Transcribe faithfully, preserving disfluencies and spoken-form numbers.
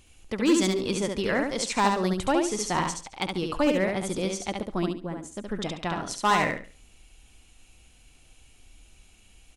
The reason is that the Earth is traveling twice as fast at the equator as it is at the point whence the projectile is fired.